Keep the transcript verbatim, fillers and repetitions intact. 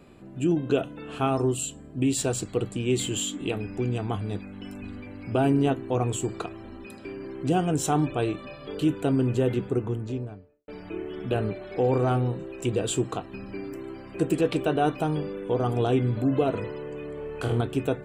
juga harus bisa seperti Yesus yang punya magnet. Banyak orang suka. Jangan sampai kita menjadi pergunjingan dan orang tidak suka. Ketika kita datang, orang lain bubar karena kita